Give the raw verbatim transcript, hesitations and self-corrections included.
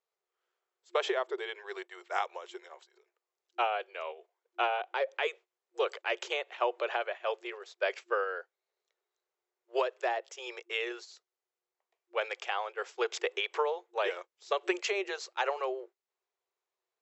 Especially after they didn't really do that much in the offseason. Uh, no. Uh, I, I, look, I can't help but have a healthy respect for what that team is when the calendar flips to April. Like, yeah. something changes. I don't know